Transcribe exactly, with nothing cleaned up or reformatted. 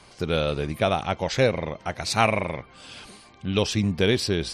dedicada a coser, a casar los intereses